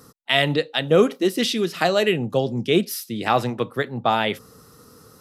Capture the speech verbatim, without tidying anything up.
And a note, this issue was highlighted in Golden Gates, the housing book written by